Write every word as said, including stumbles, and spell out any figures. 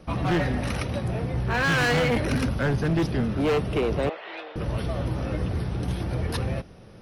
Hi. I'll send it to you. Yes, okay. Thank you.